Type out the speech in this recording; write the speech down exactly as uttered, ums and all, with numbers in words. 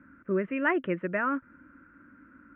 Who is he like, Isabel?